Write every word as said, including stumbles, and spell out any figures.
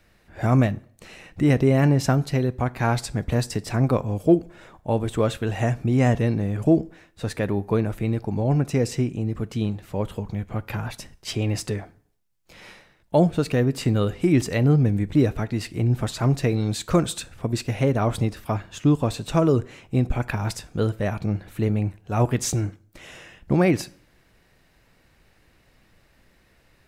Hør mand, det her det er en samtale-podcast med plads til tanker og ro, og hvis du også vil have mere af den øh, ro, så skal du gå ind og finde Godmorgen Mathias inde på din foretrukne podcast tjeneste. Og så skal vi til noget helt andet, men vi bliver faktisk inden for samtalens kunst, for vi skal have et afsnit fra Sludre til tolvet, en podcast med værten Flemming Lauritsen. Normalt